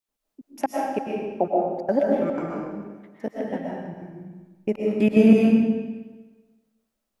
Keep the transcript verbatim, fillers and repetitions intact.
Sách thì cũng một sở thích lành mạnh, sở thích lành mạnh. Thì thì